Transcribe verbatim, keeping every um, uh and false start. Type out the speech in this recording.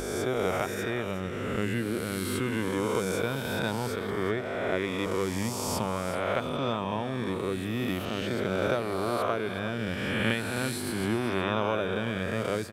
un jeu vidéo comme ça, finalement, se retrouver avec des produits qui sont partout dans le monde, des produits, des franchises comme Star Wars, Spider-Man. Maintenant, le studio, j'ai rien à voir là-dedans, mais maintenant,